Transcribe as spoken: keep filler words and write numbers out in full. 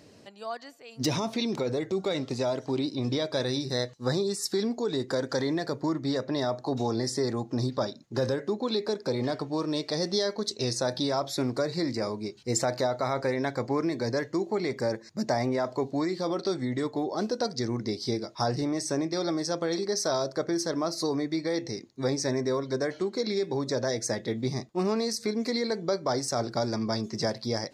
जहां film Gadar to का इंतजार पूरी इंडिया कर रही है, वहीं इस फिल्म को लेकर करीना कपूर भी अपने आप को बोलने से रोक नहीं पाई। गदर टू को लेकर करीना कपूर ने कह दिया कुछ ऐसा कि आप सुनकर हिल जाओगे। ऐसा क्या कहा करीना कपूर ने गदर टू को लेकर, बताएंगे आपको पूरी खबर, तो वीडियो को अंत तक जरूर देखिएगा। हाल ही में सनी देओल अमीषा पटेल के साथ कपिल शर्मा शो में भी गए थे। वहीं सनी देओल गदर टू के लिए बहुत ज्यादा एक्साइटेड भी हैं। उन्होंने इस फिल्म के लिए लगभग बाईस साल का लंबा इंतजार किया है।